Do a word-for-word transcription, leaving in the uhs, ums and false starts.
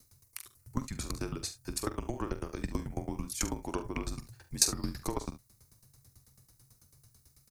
põhjus on selles, et väga noorena ei toimu evolutsioon korrapäraselt, mis aga võib kaasa